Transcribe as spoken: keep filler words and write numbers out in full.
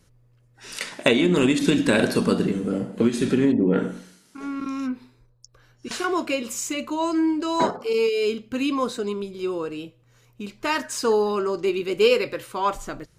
Eh, io non ho visto il terzo Padrino, però. Ho visto i primi due. Mm, diciamo che il secondo e il primo sono i migliori. Il terzo lo devi vedere per forza perché